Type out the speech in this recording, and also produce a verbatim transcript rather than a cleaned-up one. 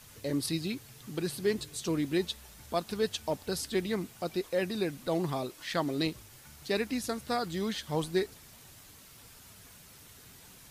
M C जी, Brisbane story bridge, Perth विच Optus stadium ਅਤੇ Adelaide town hall शामिल ने। Charity संस्था ज्यूश हाउस के